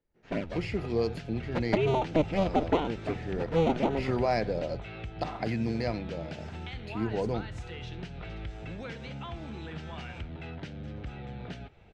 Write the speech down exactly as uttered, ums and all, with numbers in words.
不适合从事那种呃就是室外的大运动量的体育活动。